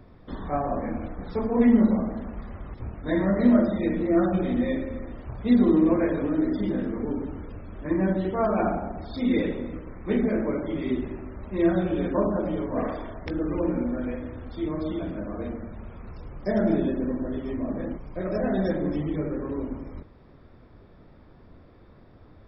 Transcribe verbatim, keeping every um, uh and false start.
Supporting the one. Then when we must see the answer in it, he will know that the one is seen as a rule. And then the father see it, make it what he did, the answer is about to be over, and the Lord and she will see that about it. And the little money about it. And then I didn't believe the rule.